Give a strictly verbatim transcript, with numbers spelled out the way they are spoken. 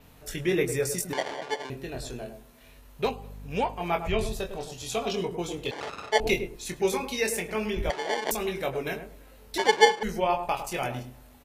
attribuer l'exercice de la souveraineté nationale. Donc, moi, en m'appuyant sur cette constitution, là, je me pose une question. Ok, supposons qu'il y ait cinquante mille Gabonais, cent mille Gabonais qui ne peuvent plus voir partir Ali.